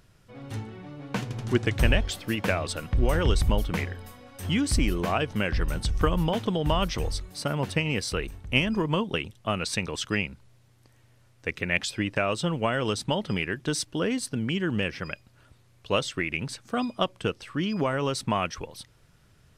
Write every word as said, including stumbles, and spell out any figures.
With the Connex three thousand wireless multimeter, you see live measurements from multiple modules simultaneously and remotely on a single screen. The Connex three thousand wireless multimeter displays the meter measurement, plus readings from up to three wireless modules.